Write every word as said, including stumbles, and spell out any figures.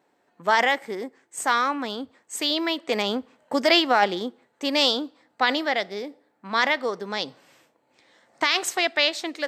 வரகு, சாமை, சீமை திணை, குதிரைவாலி, திணை, பனிவரகு, மரகோதுமை. Thanks for your patient listening.